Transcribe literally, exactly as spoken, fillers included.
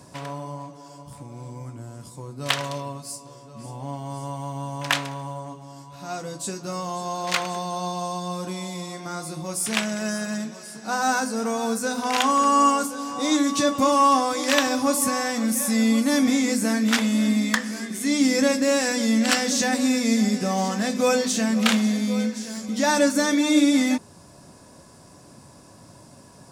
ها خون خداست، ما هرچه داریم از حسین از روزه هاست. این که پای حسین سینه میزنیم، زیر دین شهیدان گلشنیم. گر زمین